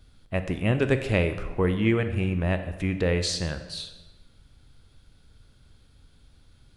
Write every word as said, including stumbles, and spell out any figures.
at the end of the cape where you and he met a few days since.